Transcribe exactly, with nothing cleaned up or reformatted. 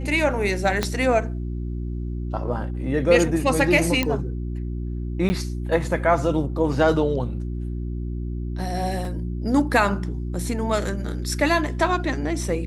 interior, não ias usar exterior. Está bem. E agora mesmo que fosse aquecida. Isto, esta casa era localizada onde? Uh, no campo, assim numa. Se calhar estava a pensar, nem sei.